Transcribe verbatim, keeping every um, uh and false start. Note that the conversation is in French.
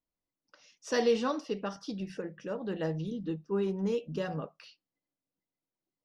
Sa légende fait partie du folklore de la ville de Põenengamoq.